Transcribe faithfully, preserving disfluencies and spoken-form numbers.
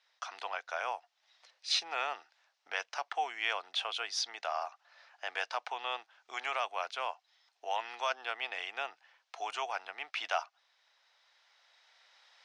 감동할까요? 신은 메타포 위에 얹혀져 있습니다. 메타포는 은유라고 하죠. 원관념인 A는 보조관념인 B다.